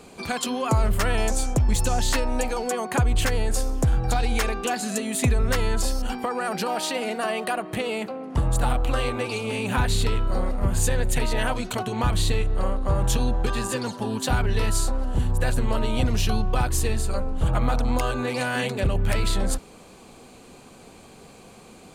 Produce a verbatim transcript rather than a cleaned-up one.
Perpetual out in France. We start shit, nigga, we don't copy trends. Cartier the glasses and you see the lens. Front round draw shit and I ain't got a pen. Stop playing, nigga, you ain't hot shit. Uh-uh. Sanitation, how we come through mob shit. Uh-uh. Two bitches in the pool, topless. Stash the money in them shoe boxes. Uh, I'm out the mud, nigga, I ain't got no patience.